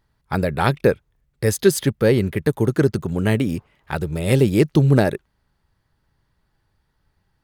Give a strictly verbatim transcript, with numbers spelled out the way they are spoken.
அந்த doctor test ஸ்ட்ரிப்ப என்கிட்ட கொடுக்கறதுக்கு முன்னாடி அது மேலயே தும்முனாரு.